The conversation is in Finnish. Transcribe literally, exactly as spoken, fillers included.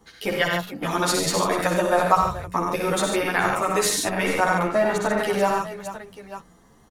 kirjat, Johanna Sinisalo, Enkelten verta, Antti Hyyrysä, Viimeinen Atlantis, Emmi Itärannan Teenastarin kirja.